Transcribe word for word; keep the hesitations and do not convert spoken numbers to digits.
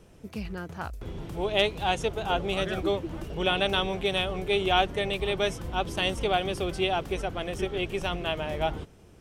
कहना था। वो एक ऐसे आदमी है जिनको भुलाना नामुमकिन है, उनके याद करने के लिए बस आप साइंस के बारे में सोचिए, आपके सपने सिर्फ एक ही सामने आएगा।